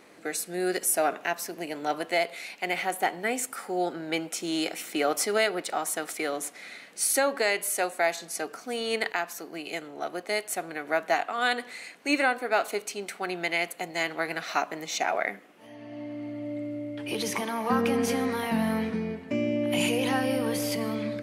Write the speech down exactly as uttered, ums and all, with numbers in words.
super smooth, so I'm absolutely in love with it. And it has that nice, cool, minty feel to it, which also feels so good, so fresh, and so clean. Absolutely in love with it. So I'm gonna rub that on, leave it on for about fifteen, twenty minutes, and then we're gonna hop in the shower. You're just gonna walk into my room. I hate how you assume